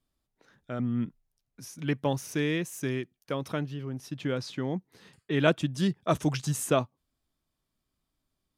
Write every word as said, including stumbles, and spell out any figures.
Hem, s les pensées, c'est tu es en train de vivre une situation et là tu te dis: «Ah faut que je dise ça».